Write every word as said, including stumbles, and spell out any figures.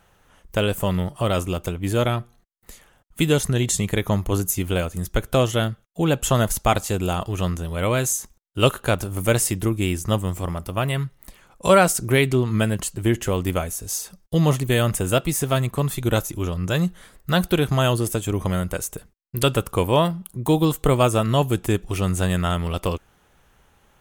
telefonu oraz dla telewizora, widoczny licznik rekompozycji w Layout Inspektorze, ulepszone wsparcie dla urządzeń Wear O S, Logcat w wersji drugiej z nowym formatowaniem oraz Gradle Managed Virtual Devices, umożliwiające zapisywanie konfiguracji urządzeń, na których mają zostać uruchomione testy. Dodatkowo Google wprowadza nowy typ urządzenia na emulatorze.